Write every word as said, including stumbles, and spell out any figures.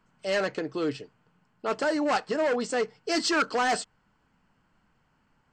and a conclusion. Now, I'll tell you what, you know what we say? It's your class.